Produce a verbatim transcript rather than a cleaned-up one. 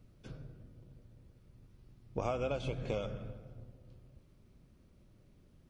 وهذا لا شك